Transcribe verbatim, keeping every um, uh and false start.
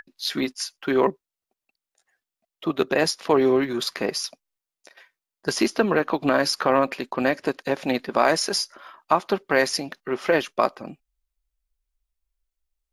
suits to your to the best for your use case. The system recognizes currently connected F N I devices after pressing refresh button.